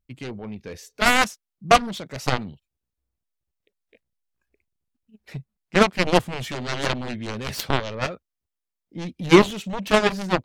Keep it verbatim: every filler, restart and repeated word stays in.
y qué bonita estás, vamos a casarnos. Creo que no funcionaría muy bien eso, ¿verdad? Y, y eso es muchas veces lo